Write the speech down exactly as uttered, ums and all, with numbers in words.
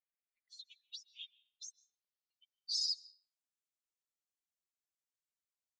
textures, shapes, images.